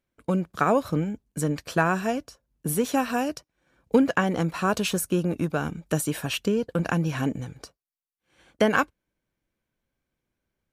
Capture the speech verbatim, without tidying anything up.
und brauchen, sind Klarheit, Sicherheit und ein empathisches Gegenüber, das sie versteht und an die Hand nimmt. Denn ab